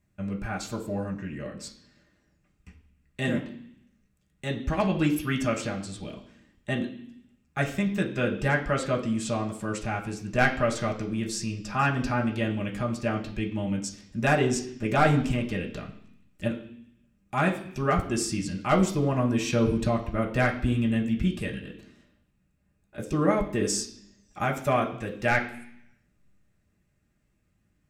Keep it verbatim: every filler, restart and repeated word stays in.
and would pass for four hundred yards. And yeah. and probably three touchdowns as well. And I think that the Dak Prescott that you saw in the first half is the Dak Prescott that we have seen time and time again when it comes down to big moments, and that is the guy who can't get it done. And I've, throughout this season, I was the one on this show who talked about Dak being an M V P candidate. Throughout this, I've thought that Dak